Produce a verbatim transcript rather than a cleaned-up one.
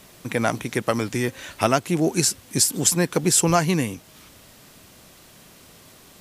के नाम की कृपा मिलती है। हालांकि वो इस, इस उसने कभी सुना ही नहीं,